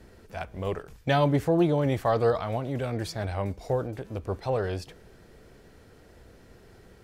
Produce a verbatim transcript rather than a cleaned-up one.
that motor. Now, before we go any farther, I want you to understand how important the propeller is to